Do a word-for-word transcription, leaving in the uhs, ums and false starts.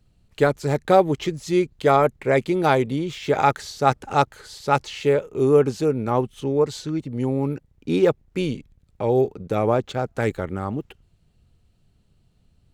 کیٛاہ ژٕ ہیٚککھا وُچھِتھ زِ کیٛاہ ٹریکنگ آٮٔۍ ڈی شے، اکھ، ستھ، اکھ، ستھ، شے، أٹھ، زٕ، نوَ، ژور، سۭتۍ میٚون ایی ایف پی او داواہ چھا طے کَرنہٕ آمُت؟